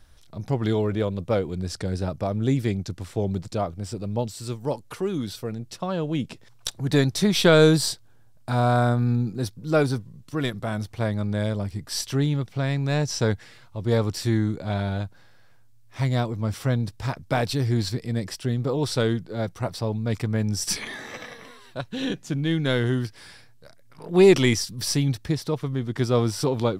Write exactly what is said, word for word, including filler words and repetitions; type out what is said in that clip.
I'm probably already on the boat when this goes out, but I'm leaving to perform with The Darkness at the Monsters of Rock cruise for an entire week. We're doing two shows. Um, there's loads of brilliant bands playing on there, like Extreme are playing there, so I'll be able to uh, hang out with my friend Pat Badger, who's in Extreme, but also uh, perhaps I'll make amends to, to Nuno, who's weirdly seemed pissed off at me because I was sort of like